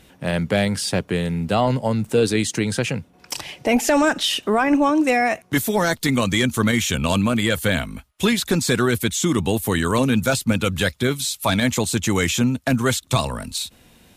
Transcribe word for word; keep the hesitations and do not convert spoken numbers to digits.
And banks have been down on Thursday's trading session. Thanks so much, Ryan Huang there. Before acting on the information on Money F M, please consider if it's suitable for your own investment objectives, financial situation, and risk tolerance.